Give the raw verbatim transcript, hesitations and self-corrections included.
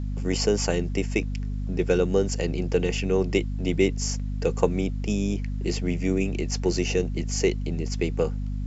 recent scientific developments and International date debates the committee is reviewing its position it said in its paper